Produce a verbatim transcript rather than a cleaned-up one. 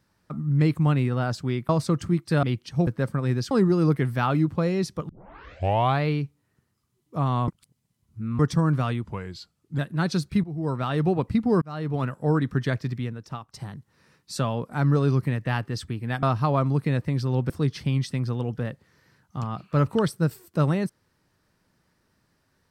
make money last week. Also tweaked uh, hope definitely this only really look at value plays, but why um, return value plays? Not just people who are valuable, but people who are valuable and are already projected to be in the top ten. So I'm really looking at that this week, and that, uh, how I'm looking at things a little bit, hopefully change things a little bit. Uh, but of course, the the lands